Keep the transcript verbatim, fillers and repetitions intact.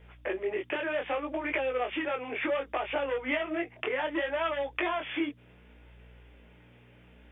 El Ministerio de Salud Pública de Brasil anunció el pasado viernes que ha llenado casi